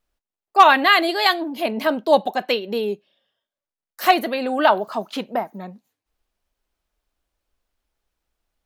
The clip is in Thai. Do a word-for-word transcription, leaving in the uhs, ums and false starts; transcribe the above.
ก่อนหน้านี้ก็ยังเห็นทำตัวปกติดีใครจะไปรู้เหรอว่าเขาคิดแบบนั้น